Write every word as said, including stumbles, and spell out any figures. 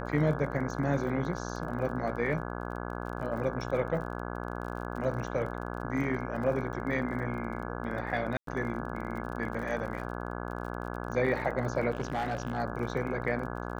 في مادة كان اسمها زونوزس، أمراض معدية أو أمراض مشتركة. أمراض مشتركة دي الأمراض اللي بتتنقل من من الحيوانات لل... للبني آدم، يعني زي حاجة مثلا لو تسمع عنها اسمها بروسيلا، كانت